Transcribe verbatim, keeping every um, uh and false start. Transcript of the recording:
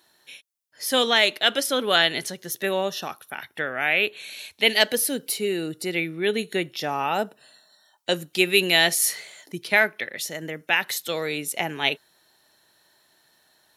So, like, episode one, it's like this big old shock factor, right? Then episode two did a really good job of giving us the characters and their backstories and, like,